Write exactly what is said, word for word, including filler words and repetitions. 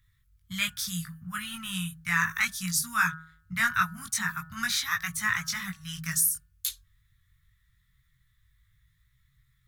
Lekki wuri ne da ake zuwa don a huta a kuma shaƙata a jihar Legas.